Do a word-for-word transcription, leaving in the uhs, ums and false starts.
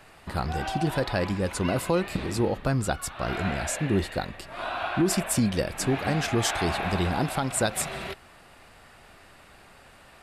kam der Titelverteidiger zum Erfolg, so auch beim Satzball im ersten Durchgang. Lucy Ziegler zog einen Schlussstrich unter den Anfangssatz.